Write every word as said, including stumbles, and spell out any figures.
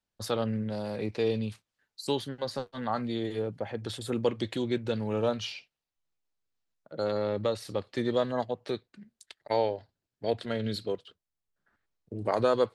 مثلًا إيه تاني؟ صوص مثلًا عندي باحب صوص الباربيكيو جدًا والرانش. آآ بس بابتدي بقى إن أنا أحط آه، باحط مايونيز برضه. وبعدها باب